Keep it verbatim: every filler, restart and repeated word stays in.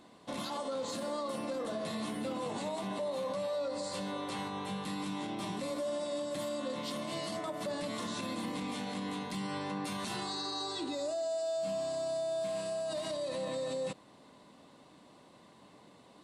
Others help, there ain't no hope for us. Living in a dream of fantasy. Oh yeah.